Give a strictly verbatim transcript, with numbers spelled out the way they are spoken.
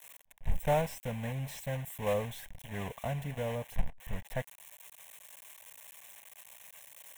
Thus, the main stem flows through undeveloped protected